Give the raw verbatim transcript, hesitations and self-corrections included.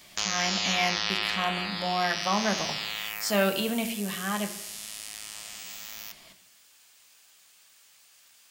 time and become more vulnerable. So even if you had a